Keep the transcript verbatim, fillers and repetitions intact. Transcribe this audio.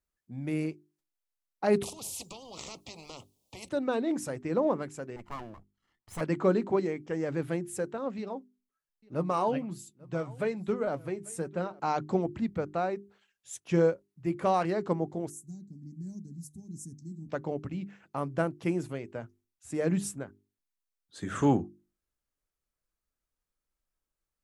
mais être aussi bon rapidement. Peyton Manning, ça a été long avant que ça décolle. Ça a décollé quoi, quand il avait vingt-sept ans environ? Le Mahomes, de vingt-deux à vingt-sept ans, a accompli peut-être ce que des carrières comme on considère comme les meilleurs de l'histoire de cette ligue ont accompli en dedans de quinze à vingt ans. C'est hallucinant. C'est fou.